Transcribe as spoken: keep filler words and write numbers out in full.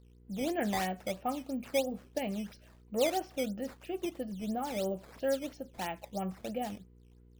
The Internet of Uncontrolled Things brought us to a distributed denial of service attack once again.